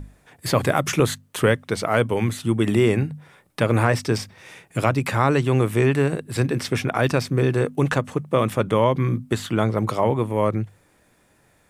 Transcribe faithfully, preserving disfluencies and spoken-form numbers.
ist auch der Abschlusstrack des Albums Jubiläen. Darin heißt es, radikale junge Wilde sind inzwischen altersmilde, unkaputtbar und verdorben, bis zu langsam grau geworden.